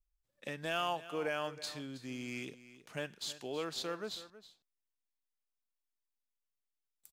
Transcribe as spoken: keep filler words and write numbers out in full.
And now go down to the print spooler service.